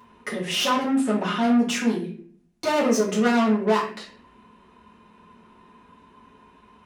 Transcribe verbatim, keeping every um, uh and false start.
Could have shot him from behind the tree, dead as a drowned rat.